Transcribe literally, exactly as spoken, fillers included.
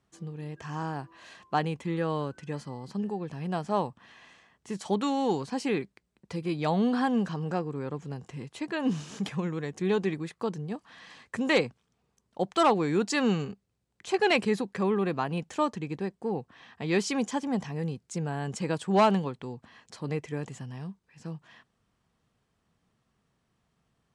노래 다 많이 들려드려서 선곡을 다 해놔서 저도 사실 되게 영한 감각으로 여러분한테 최근 겨울 노래 들려드리고 싶거든요. 근데 없더라고요. 요즘 최근에 계속 겨울 노래 많이 틀어드리기도 했고 열심히 찾으면 당연히 있지만 제가 좋아하는 걸 또 전해드려야 되잖아요. 그래서